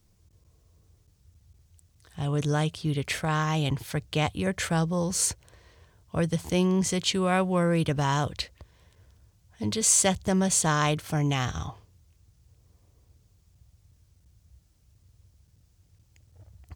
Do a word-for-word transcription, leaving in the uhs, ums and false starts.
I would like you to try and forget your troubles or the things that you are worried about and just set them aside for now.